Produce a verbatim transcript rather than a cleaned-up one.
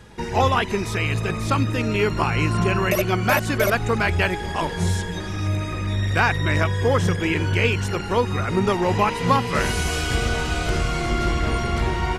All I can say is that something nearby is generating a massive electromagnetic pulse. That may have forcibly engaged the program in the robot's buffer.